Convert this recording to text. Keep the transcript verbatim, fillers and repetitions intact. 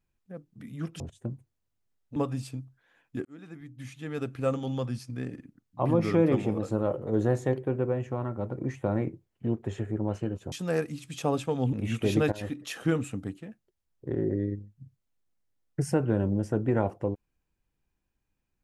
Ya, bir yurt dışı Açtım. olmadığı için ya öyle de bir düşüncem ya da planım olmadığı için de Ama bilmiyorum şöyle bir tam şey, olarak. mesela özel sektörde ben şu ana kadar üç tane yurt dışı firmasıyla çalıştım. Dışında eğer hiçbir çalışmam olmuyor. Yurt İşte bir dışına tane çık- çıkıyor musun peki? e, kısa dönem, mesela bir haftalık